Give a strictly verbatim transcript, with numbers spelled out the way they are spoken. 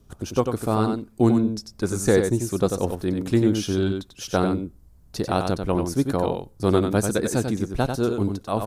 mit Stock gefahren. Und das ist ja jetzt nicht so, dass auf dem Klingelschild stand Theater Plauen Zwickau, sondern, weißt du, da ist halt diese Platte und auf